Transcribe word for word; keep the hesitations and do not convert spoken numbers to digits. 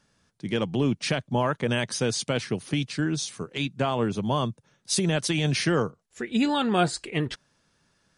To get a blue check mark and access special features for eight dollars a month, C NET's Ian Scherr. For Elon Musk and